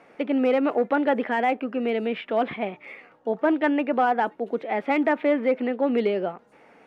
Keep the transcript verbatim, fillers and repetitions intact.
लेकिन मेरे में ओपन का दिखा रहा है क्योंकि मेरे में इंस्टॉल है। ओपन करने के बाद आपको कुछ ऐसा इंटरफेस देखने को मिलेगा।